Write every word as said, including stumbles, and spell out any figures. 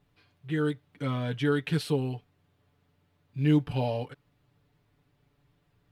Gary uh, Jerry Kissel knew Paul.